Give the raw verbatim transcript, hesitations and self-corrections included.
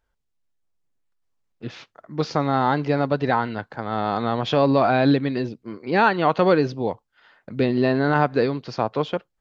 إف- بص، انا عندي انا بدري عنك، انا انا ما شاء الله اقل من أز... يعني يعتبر اسبوع، ب- لان انا هبدأ يوم تسعتاشر.